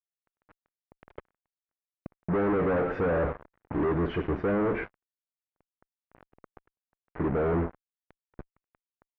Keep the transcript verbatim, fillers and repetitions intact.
Bone that uh, made this chicken sandwich. Pretty bone.